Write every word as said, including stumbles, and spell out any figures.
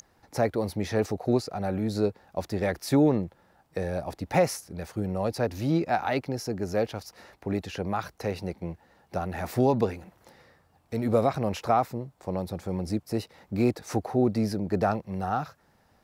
zeigte uns Michel Foucaults Analyse auf die Reaktionen äh, auf die Pest in der frühen Neuzeit, wie Ereignisse gesellschaftspolitische Machttechniken dann hervorbringen. In Überwachen und Strafen von neunzehnhundertfünfundsiebzig geht Foucault diesem Gedanken nach.